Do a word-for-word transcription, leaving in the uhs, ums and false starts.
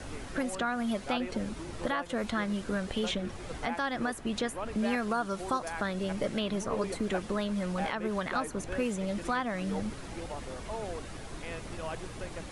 Prince Darling had thanked him, but after a time he grew impatient and thought it must be just mere love of fault-finding that made his old tutor blame him when everyone else was praising and flattering him.